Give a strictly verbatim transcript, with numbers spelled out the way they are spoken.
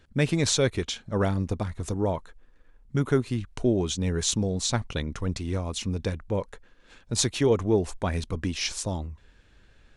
Making a circuit around the back of the rock, Mukoki paused near a small sapling twenty yards from the dead buck and secured Wolf by his babiche thong.